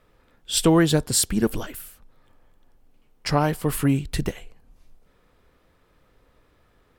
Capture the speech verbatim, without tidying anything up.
Stories at the speed of life. Try for free today.